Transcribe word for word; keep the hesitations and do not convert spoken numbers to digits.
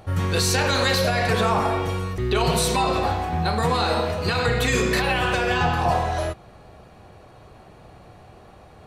The seven risk factors are: don't smoke, number one. Number two, cut out that alcohol.